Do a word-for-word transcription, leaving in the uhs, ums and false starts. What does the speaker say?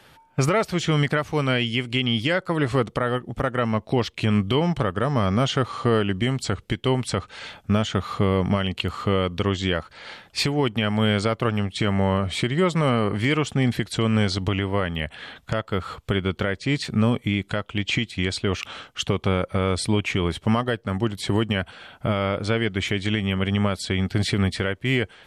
Здравствуйте, у микрофона Евгений Яковлев. Это программа «Кошкин дом», программа о наших любимцах, питомцах, наших маленьких друзьях. Сегодня мы затронем тему серьезную — вирусные инфекционные заболевания. Как их предотвратить, ну и как лечить, если уж что-то э, случилось. Помогать нам будет сегодня э, заведующий отделением реанимации и интенсивной терапии